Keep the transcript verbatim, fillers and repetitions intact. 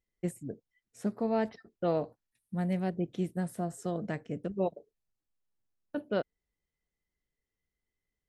です。そこはちょっと真似はできなさそうだけど、ちょっと